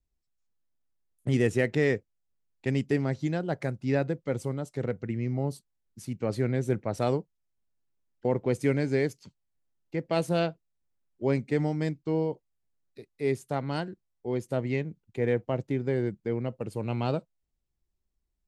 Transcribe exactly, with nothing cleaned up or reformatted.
Y decía que, que ni te imaginas la cantidad de personas que reprimimos situaciones del pasado por cuestiones de esto. ¿Qué pasa o en qué momento está mal o está bien querer partir de, de una persona amada?